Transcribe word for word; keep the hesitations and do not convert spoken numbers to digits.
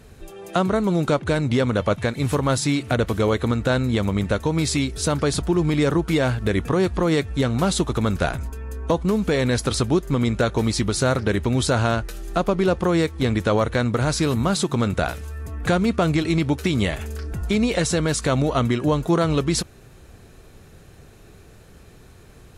Amran mengungkapkan dia mendapatkan informasi ada pegawai Kementan yang meminta komisi sampai sepuluh miliar rupiah dari proyek-proyek yang masuk ke Kementan. Oknum P N S tersebut meminta komisi besar dari pengusaha apabila proyek yang ditawarkan berhasil masuk Kementan. Kami panggil ini buktinya. Ini S M S kamu ambil uang kurang lebih